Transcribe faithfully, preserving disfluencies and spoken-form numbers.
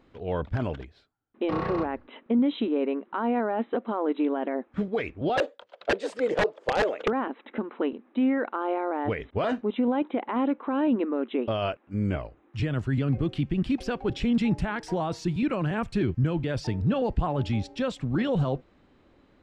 or penalties. Incorrect. Initiating I R S apology letter. Wait, what? I just need help filing. Draft complete. Dear I R S. Wait, what? Would you like to add a crying emoji? Uh, no. Jennifer Young Bookkeeping keeps up with changing tax laws so you don't have to. No guessing, no apologies, just real help